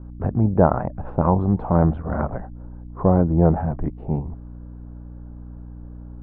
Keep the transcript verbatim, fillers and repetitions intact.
"Let me die a thousand times rather," cried the unhappy king.